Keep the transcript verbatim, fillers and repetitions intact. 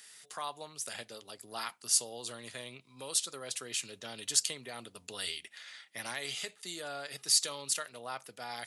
problems that had to like lap the soles or anything. Most of the restoration had done, it just came down to the blade. And I hit the uh, hit the stone starting to lap the back,